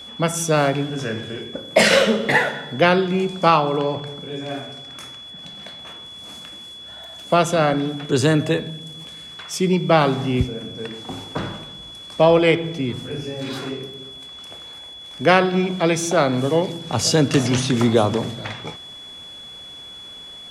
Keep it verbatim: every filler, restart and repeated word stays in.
Massari. Presente. Galli Paolo. Presente. Fasani. Presente. Sinibaldi. Presente. Paoletti. Presente. Galli Alessandro. Assente giustificato.